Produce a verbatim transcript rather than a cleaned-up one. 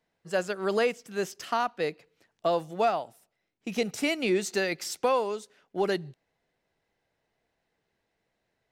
as it relates to this topic of wealth. He continues to expose what a